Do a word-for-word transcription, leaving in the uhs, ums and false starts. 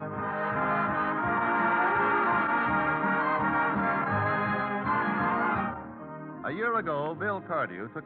A year ago, Bill Cardew took